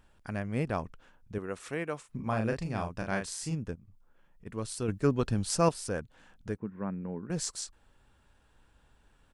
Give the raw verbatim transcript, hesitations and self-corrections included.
and I made out they were afraid of my letting out that I had seen them. It was Sir Gilbert himself said they could run no risks.